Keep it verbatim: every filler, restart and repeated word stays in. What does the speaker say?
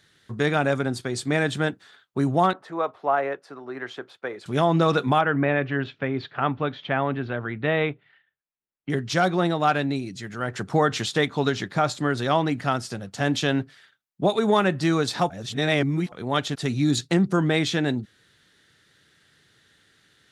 We're big on evidence-based management. We want to apply it to the leadership space. We all know that modern managers face complex challenges every day. You're juggling a lot of needs. Your direct reports, your stakeholders, your customers, they all need constant attention. What we want to do is help. We want you to use information and